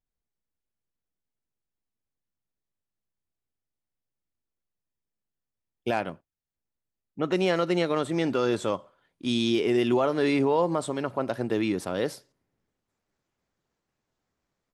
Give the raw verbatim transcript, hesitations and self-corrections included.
Claro. No tenía, no tenía conocimiento de eso. Y eh, del lugar donde vivís vos, más o menos cuánta gente vive, ¿sabés?